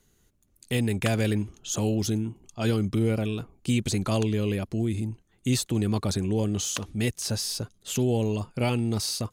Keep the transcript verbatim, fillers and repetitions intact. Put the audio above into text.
Ennen kävelin, sousin, ajoin pyörällä, kiipesin kallioille ja puihin, istuin ja makasin luonnossa, metsässä, suolla, rannassa,